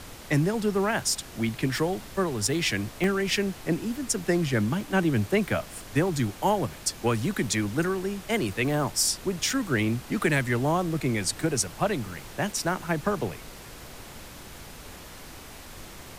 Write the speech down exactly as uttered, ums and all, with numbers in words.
And they'll do the rest. Weed control, fertilization, aeration, and even some things you might not even think of. They'll do all of it, while you could do literally anything else. With TruGreen, you could have your lawn looking as good as a putting green. That's not hyperbole.